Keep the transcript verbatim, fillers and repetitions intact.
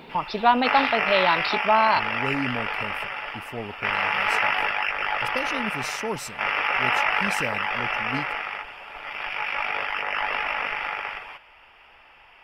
หอคิดว่าไม่ต้องไปพยายามคิดว่า way more careful before reporting on this stuff, especially with his sourcing, which he said looked weak